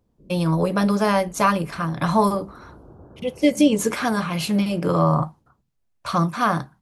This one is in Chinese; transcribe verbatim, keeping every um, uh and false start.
电影了，我一般都在家里看。然后，其实最近一次看的还是那个《唐探》，